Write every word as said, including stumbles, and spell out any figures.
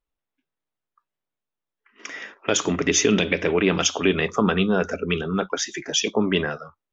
Les competicions en categoria masculina i femenina determinen una classificació combinada.